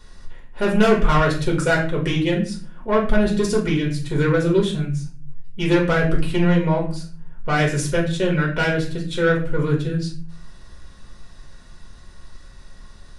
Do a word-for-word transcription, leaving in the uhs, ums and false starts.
have no powers to exact obedience or punish disobedience to their resolutions, either by pecuniary mulcts, by suspension or divestiture of privileges,